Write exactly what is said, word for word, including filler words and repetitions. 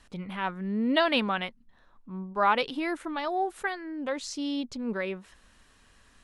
Didn't have no name on it. Brought it here from my old friend Darcy Timgrave.